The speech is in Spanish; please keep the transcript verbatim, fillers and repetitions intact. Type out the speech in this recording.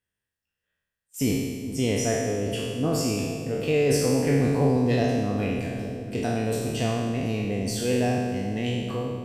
Sí, sí, exacto. De hecho, no, sí, creo que es como que muy común de Latinoamérica, que también lo he escuchado en, en Venezuela, en México.